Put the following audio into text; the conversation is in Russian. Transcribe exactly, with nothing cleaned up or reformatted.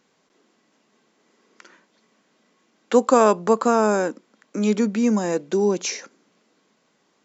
тока бока нелюбимая дочь